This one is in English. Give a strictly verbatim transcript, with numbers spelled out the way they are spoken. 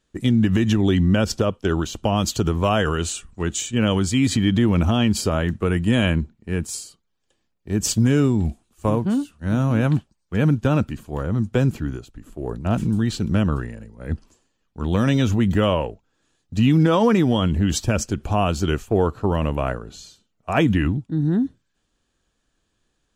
individually messed up their response to the virus, which, you know, is easy to do in hindsight. But again, it's it's new, folks. Mm-hmm. You know, we haven't we haven't done it before. I haven't been through this before, not in recent memory anyway. We're learning as we go. Do you know anyone who's tested positive for coronavirus? I do. Mm-hmm.